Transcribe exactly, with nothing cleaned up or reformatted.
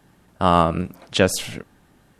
um, just